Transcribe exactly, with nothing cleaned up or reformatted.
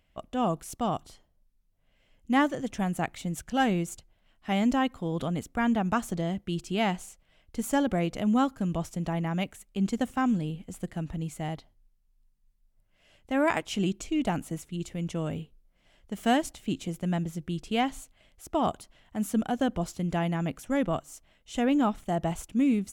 dog Spot. Now that the transaction's closed, Hyundai called on its brand ambassador, B T S, to celebrate and welcome Boston Dynamics into the family, as the company said. There are actually two dances for you to enjoy. The first features the members of B T S, Spot, and some other Boston Dynamics robots showing off their best moves